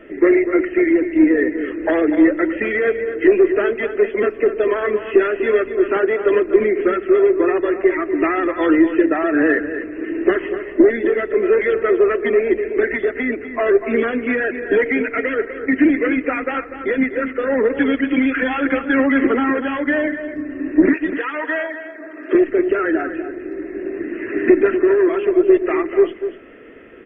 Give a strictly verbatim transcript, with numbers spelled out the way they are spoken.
बड़ी अक्सरियत की है और ये अक्सरियत हिंदुस्तान की किस्मत के तमाम सियासी व इक़्तिसादी तमद्दुनी फैसलों में बराबर के हकदार और हिस्सेदार है। बस मेरी जगह कमजोरी और तर्ज़ की नहीं बल्कि यकीन और ईमान की है। लेकिन अगर इतनी बड़ी तादाद यानी दस करोड़ होते हुए भी तुम ये ख्याल करते होगे फना हो जाओगे, मिट जाओगे, तो इसका क्या इलाज है कि दस करोड़ लाशों को कोई तहफ़्फ़ुज़